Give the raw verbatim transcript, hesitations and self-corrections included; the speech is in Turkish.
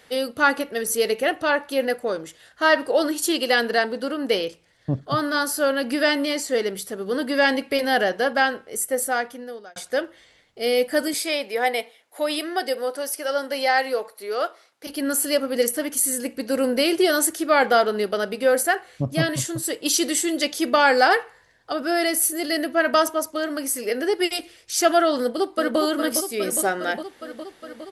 e, park etmemesi gereken park yerine koymuş. Halbuki onu hiç ilgilendiren bir durum değil. Ondan sonra güvenliğe söylemiş tabii bunu. Güvenlik beni aradı. Ben site sakinine ulaştım. Ee, kadın şey diyor, hani koyayım mı diyor, motosiklet alanında yer yok diyor. Peki nasıl yapabiliriz? Tabii ki sizlik bir durum değil diyor. Nasıl kibar davranıyor bana bir görsen. Yani şunu söyle, işi düşünce kibarlar ama böyle sinirlenip para bas bas bağırmak istediklerinde de bir şamar olanı bulup böyle bağırmak istiyor insanlar.